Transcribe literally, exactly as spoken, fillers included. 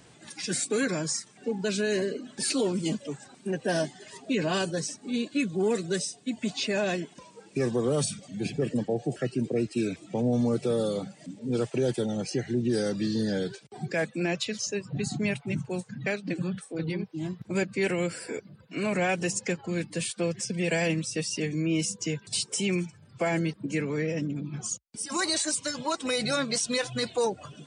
Шестой раз. Тут даже слов нету. Это и радость, и, и гордость, и печаль. Первый раз в бессмертном полку хотим пройти. По-моему, это мероприятие, наверное, всех людей объединяет. Как начался бессмертный полк? Каждый год ходим. Во-первых, ну, радость какую-то, что вот собираемся все вместе, чтим память героя, они у нас. Сегодня шестой год мы идем в бессмертный полк.